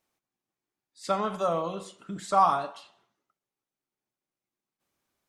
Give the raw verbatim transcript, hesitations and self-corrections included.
Some of those who saw it